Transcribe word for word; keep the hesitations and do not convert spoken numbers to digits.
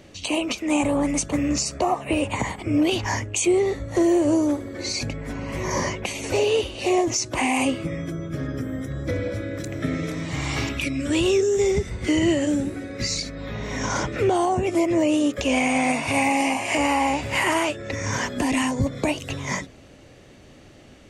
Changing the heroine to spin the story, and we choose to feel this pain, and we lose more than we gain, but I will break